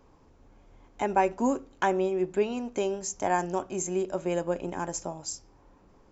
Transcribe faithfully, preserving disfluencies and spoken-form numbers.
and by good I mean we bring in things that are not easily available in other stores